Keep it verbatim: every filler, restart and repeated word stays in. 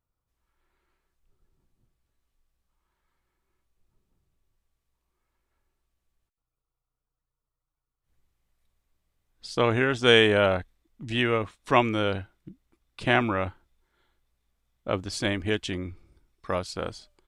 So here's a uh, view of, from the camera of the same hitching process.